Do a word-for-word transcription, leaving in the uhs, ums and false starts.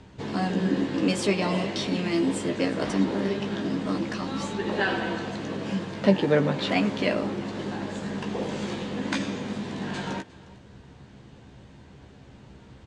I'm Mister Young Kim and Sylvia Rottenberg in Blonde Cops. Thank you very much. Thank you.